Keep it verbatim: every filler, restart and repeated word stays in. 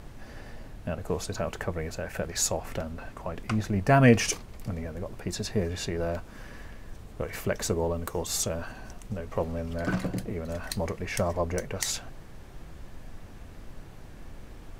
And of course this outer covering is uh, fairly soft and quite easily damaged. And again, they've got the pieces here, you see there, very flexible, and of course uh, no problem in there, even a moderately sharp object just